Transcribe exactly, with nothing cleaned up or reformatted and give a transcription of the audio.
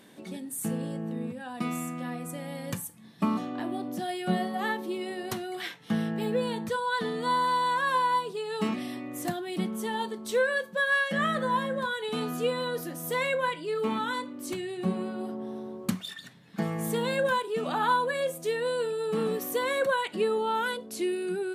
can see through your disguises. I won't tell you I love you, baby, I don't wanna lie. You tell me to tell the truth, but all I want is you. So say what you want to, say what you always do, say what you want to.